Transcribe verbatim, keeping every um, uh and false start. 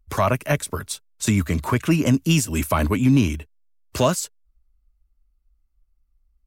product experts, so you can quickly and easily find what you need. Plus,